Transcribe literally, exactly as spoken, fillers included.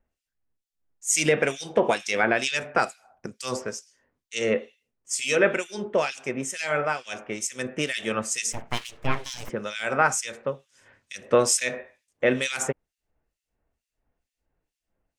Si le pregunto cuál lleva la libertad. Entonces, eh, si yo le pregunto al que dice la verdad o al que dice mentira, yo no sé si está mintiendo o diciendo la verdad, ¿cierto? Entonces, él me va a seguir